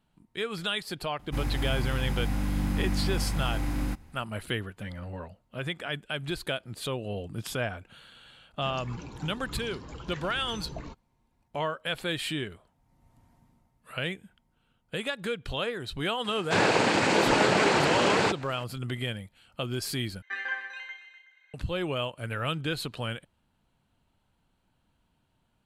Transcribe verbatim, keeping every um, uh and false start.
it was nice to talk to a bunch of guys and everything, but it's just not not my favorite thing in the world. I think I, I've just gotten so old. It's sad. Um, number two, the Browns are F S U, right? They got good players. We all know that. That's why all over the Browns in the beginning of this season. They don't play well, and they're undisciplined.